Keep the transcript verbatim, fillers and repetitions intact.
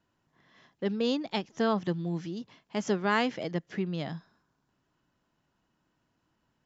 the main actor of the movie has arrived at the premiere